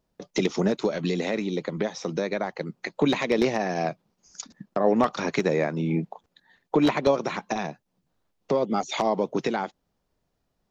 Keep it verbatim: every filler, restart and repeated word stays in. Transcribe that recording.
التليفونات وقبل الهري اللي كان بيحصل ده يا جدع، كان كان كل حاجه ليها رونقها كده يعني، كل حاجه واخده حقها. تقعد مع اصحابك وتلعب